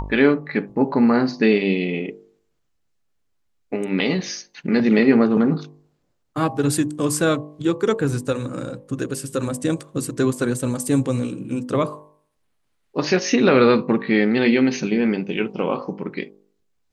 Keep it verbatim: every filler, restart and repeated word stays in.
Creo que poco más de un mes, mes y medio más o menos. Ah, pero sí, o sea, yo creo que has de estar, ma- tú debes estar más tiempo, o sea, te gustaría estar más tiempo en el, en el trabajo. O sea, sí, la verdad, porque mira, yo me salí de mi anterior trabajo porque